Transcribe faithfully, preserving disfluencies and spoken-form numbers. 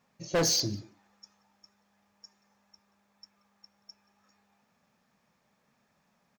Ifassen.